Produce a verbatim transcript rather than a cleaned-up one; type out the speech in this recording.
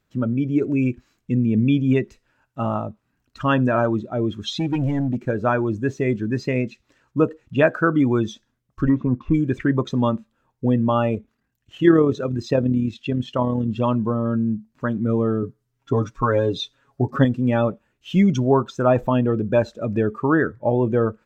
him immediately in the immediate uh, time that I was I was receiving him because I was this age or this age. Look, Jack Kirby was producing two to three books a month when my heroes of the seventies, Jim Starlin, John Byrne, Frank Miller, George Perez, were cranking out huge works that I find are the best of their career. All of their